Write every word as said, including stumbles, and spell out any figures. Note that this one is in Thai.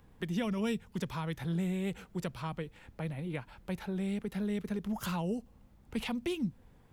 ไปเที่ยวนะเว้ยกูจะพาไปทะเลกูจะพาไปไปไหนอีกอะไปทะเลไปทะเลไปทะเลภูเขาไปแคมปิ้ง